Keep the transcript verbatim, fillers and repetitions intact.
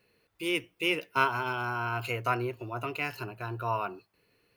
พี่พี่อ่าๆๆๆโอเคตอนนี้ผมว่าต้องแก้สถานการณ์ก่อน